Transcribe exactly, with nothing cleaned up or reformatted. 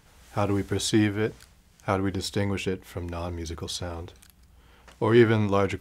How do we perceive it? How do we distinguish it from non-musical sound? Or even larger